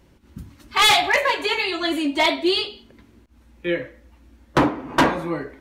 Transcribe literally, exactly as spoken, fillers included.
Hey, where's my dinner, you lazy deadbeat? Here. How's work?